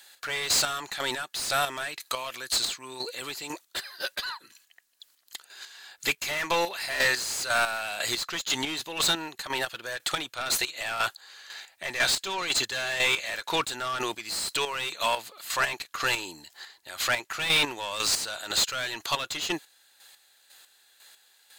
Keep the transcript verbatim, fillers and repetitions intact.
Prayer psalm coming up, Psalm eight, God lets us rule everything. Vic Campbell has uh, his Christian News Bulletin coming up at about twenty past the hour. And our story today at a quarter to nine will be the story of Frank Crean. Now, Frank Crean was uh, an Australian politician